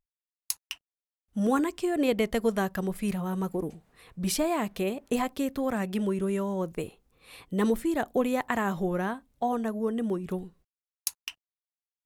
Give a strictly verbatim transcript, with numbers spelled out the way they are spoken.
Mwanake ũyũ nĩendete gũthaka mũbira wa magũrũ. Mbica yake ĩhakĩtwo rangi mũirũ yothe. Na mũbira ũrĩa arahũra onaguo nĩ mũirũ.